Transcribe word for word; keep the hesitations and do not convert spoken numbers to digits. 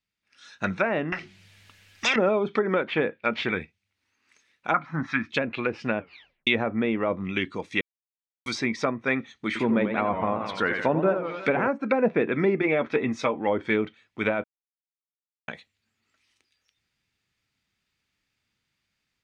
And then, oh no, that was pretty much it, actually. Absences, gentle listener, you have me rather than Luke or Fiona. Obviously something which will make our hearts grow fonder, but it has the benefit of me being able to insult Royfield without...